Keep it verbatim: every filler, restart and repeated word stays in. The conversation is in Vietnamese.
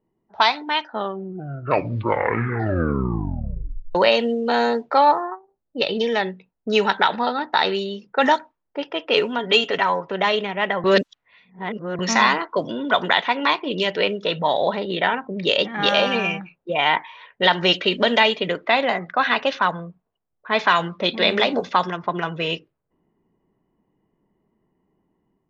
Thoáng mát hơn. Rộng rãi hơn. Tụi em, ơ, có, dạng như là, nhiều hoạt động hơn á, tại vì có đất. Cái cái kiểu mà đi từ đầu từ đây nè ra đầu vườn, à, vườn Ừm. xá cũng rộng rãi thoáng mát, ví dụ như là tụi em chạy bộ hay gì đó nó cũng dễ dễ nè. À. Dạ, làm việc thì bên đây thì được cái là có hai cái phòng, hai phòng thì tụi em lấy Ừm. một phòng làm phòng làm việc.